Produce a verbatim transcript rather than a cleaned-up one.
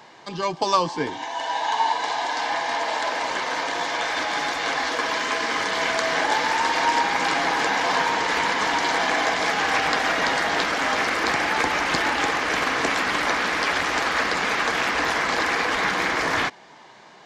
Alejandro Pelosi.